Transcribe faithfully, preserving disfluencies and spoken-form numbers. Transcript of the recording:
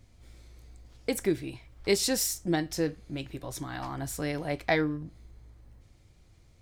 It's goofy. It's just meant to make people smile, honestly. Like, I...